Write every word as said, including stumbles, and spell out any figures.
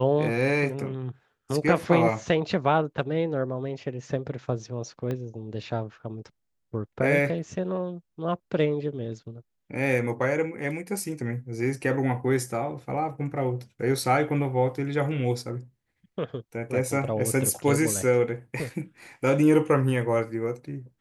Bom, É, então, hum, isso que eu nunca ia fui falar. incentivado também. Normalmente eles sempre faziam as coisas, não deixavam ficar muito por perto, É, aí você não, não aprende mesmo, né? é, meu pai era, é muito assim também. Às vezes quebra alguma coisa e tal, fala, ah, vou comprar outra. Aí eu saio, quando eu volto ele já arrumou, sabe? Tem até Vai essa, comprar essa outro com o dinheiro do moleque. disposição, né? Dá o dinheiro pra mim agora de outro e